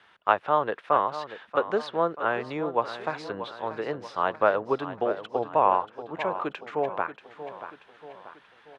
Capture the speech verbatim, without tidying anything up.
I found it fast, but this one I knew was fastened on the inside by a wooden bolt or bar, which I could draw back.